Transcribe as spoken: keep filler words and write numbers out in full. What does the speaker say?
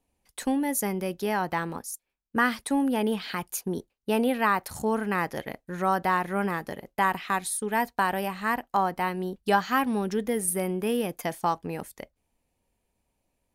توم زندگی آدم هست. محتوم یعنی حتمی، یعنی ردخور نداره، را در رو نداره. در هر صورت برای هر آدمی یا هر موجود زنده اتفاق میفته.